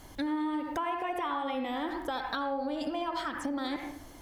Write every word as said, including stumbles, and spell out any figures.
อ่าก้อยก้อยจะเอาอะไรนะจะเอาไม่ไม่เอาผักใช่ไหม